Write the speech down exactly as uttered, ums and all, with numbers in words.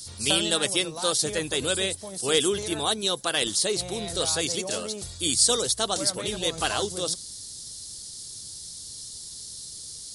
mil novecientos setenta y nueve fue el último año para el seis punto seis litros y solo estaba disponible para autos